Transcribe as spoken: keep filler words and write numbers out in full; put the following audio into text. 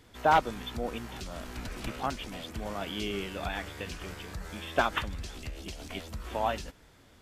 Stab them, it's more intimate. If you punch them, it's more like, yeah, look, I accidentally killed you. You stab someone, it's, it's, it's violent.